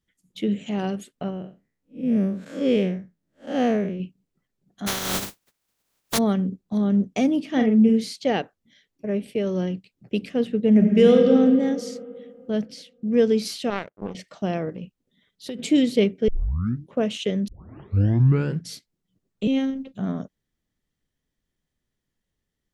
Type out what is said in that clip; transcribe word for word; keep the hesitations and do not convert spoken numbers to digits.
to have a uh, on on any kind of new step. But I feel like because we're going to build on this, let's really start with clarity. So Tuesday, please, questions, comments, and uh,